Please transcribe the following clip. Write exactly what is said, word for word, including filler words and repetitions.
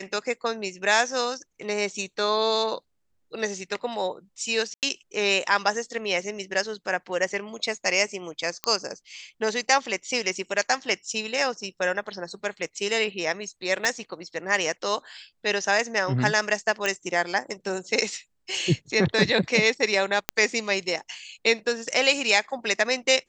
siento que con mis brazos necesito, necesito como sí o sí eh, ambas extremidades en mis brazos para poder hacer muchas tareas y muchas cosas. No soy tan flexible. Si fuera tan flexible o si fuera una persona súper flexible, elegiría mis piernas y con mis piernas haría todo, pero sabes, me da un Ujú. calambre hasta por estirarla, entonces siento yo que sería una pésima idea. Entonces elegiría completamente